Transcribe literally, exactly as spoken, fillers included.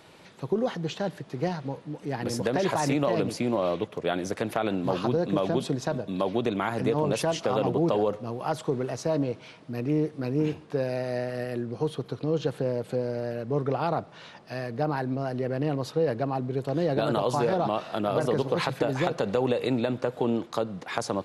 فكل واحد بيشتغل في اتجاه يعني بس مختلف عن الثاني. بس ده مش حاسينه او لامسينه يا دكتور، يعني اذا كان فعلا موجود موجود لسبب. موجود المعاهد ديت والناس بتشتغل وبتطور. ما هو اذكر بالاسامي مدينه مدينه البحوث والتكنولوجيا في في برج العرب، الجامعه اليابانيه المصريه، الجامعه البريطانيه، جامعه القاهره. انا قصدي انا قصدي يا دكتور حتى حتى الدوله ان لم تكن قد حسمت